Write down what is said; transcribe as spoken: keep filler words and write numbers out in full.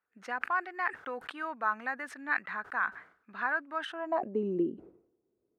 Japan ᱨᱮᱱᱟᱜ Tokyo, Bangladesh ᱨᱮᱱᱟᱜ ᱰᱷᱟᱠᱟ, ᱵᱷᱟᱨᱚᱛ ᱵᱚᱨᱥᱚ ᱨᱮᱱᱟᱜ ᱫᱤᱞᱞᱤ᱾